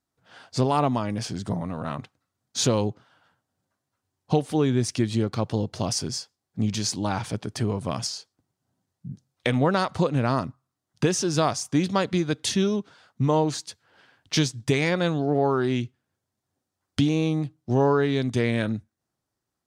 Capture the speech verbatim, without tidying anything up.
There's a lot of minuses going around. So hopefully this gives you a couple of pluses and you just laugh at the two of us. And we're not putting it on. This is us. These might be the two most just Dan and Rory being Rory and Dan